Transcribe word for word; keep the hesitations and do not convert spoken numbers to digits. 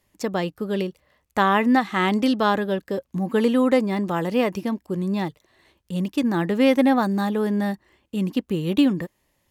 ച്ച ബൈക്കുകളിൽ താഴ്ന്ന ഹാൻഡിൽബാറുകൾക്ക് മുകളിലൂടെ ഞാൻ വളരെയധികം കുനിഞ്ഞാൽ എനിക്ക് നടുവേദന വന്നാലോ എന്ന് എനിക്ക് പേടിയുണ്ട്.